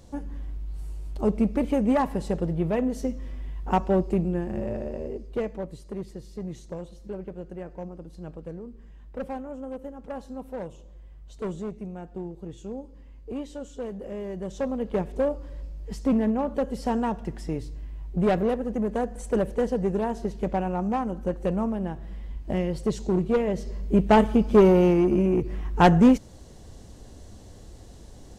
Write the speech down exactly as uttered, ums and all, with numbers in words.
ότι υπήρχε διάθεση από την κυβέρνηση από την, και από τις τρεις συνιστώσεις, δηλαδή και από τα τρία κόμματα που τις συναποτελούν, προφανώς να δοθεί ένα πράσινο φως στο ζήτημα του Χρυσού, ίσως εντασσόμενο και αυτό στην ενότητα της ανάπτυξης. Διαβλέπετε ότι μετά τις τελευταίες αντιδράσεις, και επαναλαμβάνω τα εκτενόμενα ε, στις σκουριές, υπάρχει και η αντίστοιχη